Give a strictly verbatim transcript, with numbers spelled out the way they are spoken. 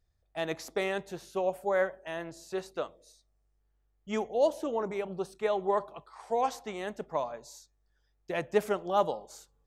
and expand to software and systems. You also want to be able to scale work across the enterprise at different levels.